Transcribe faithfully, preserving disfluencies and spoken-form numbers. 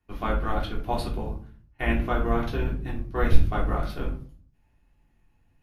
vibrato possible, hand vibrato and breath vibrato.